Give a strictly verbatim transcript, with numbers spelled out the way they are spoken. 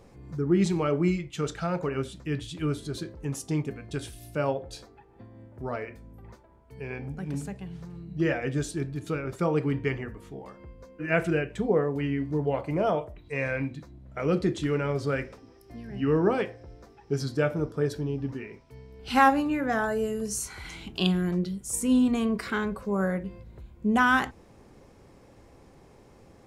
The reason why we chose Concord, it was it, it was just instinctive. It just felt right, and like a second home. Yeah, it just it, it felt like we'd been here before. After that tour, we were walking out, and I looked at you and I was like, You're right. "You were right. This is definitely the place we need to be." Having your values and seeing in Concord not